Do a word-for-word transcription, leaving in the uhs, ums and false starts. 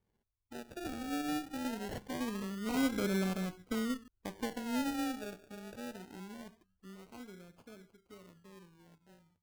Laco ma obedo lariat piny oketo nyige i kom lela i net omako adilo acel ki pyera aboro i wi aboro.